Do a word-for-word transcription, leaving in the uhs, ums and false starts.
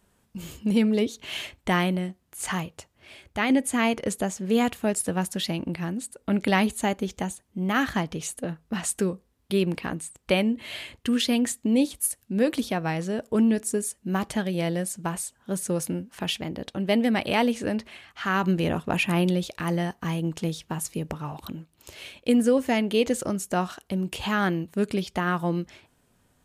nämlich deine Zeit. Deine Zeit ist das Wertvollste, was du schenken kannst und gleichzeitig das Nachhaltigste, was du geben kannst. Denn du schenkst nichts, möglicherweise unnützes, Materielles, was Ressourcen verschwendet. Und wenn wir mal ehrlich sind, haben wir doch wahrscheinlich alle eigentlich, was wir brauchen. Insofern geht es uns doch im Kern wirklich darum,